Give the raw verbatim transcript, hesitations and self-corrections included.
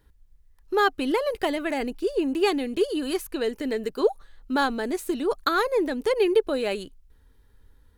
మా పిల్లలను కలవడానికి ఇండియా నుండి యుఎస్కు వెళ్తున్నందుకు మా మనసులు ఆనందంతో నిండిపోయాయి.